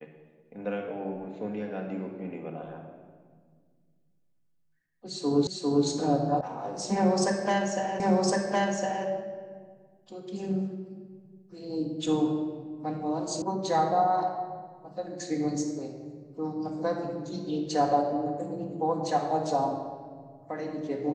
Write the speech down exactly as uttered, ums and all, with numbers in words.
इंदिरा वो सोनिया गांधी को क्यों नहीं बनाया? सोच सोच रहा था इसमें हो सकता है शायद हो सकता है शायद क्योंकि ये जो मनमोहन सिंह बहुत ज्यादा मतलब एक्सपीरियंस थे, तो मतलब इनकी एज ज्यादा थी, मतलब ये बहुत ज्यादा जान पढ़े लिखे थे,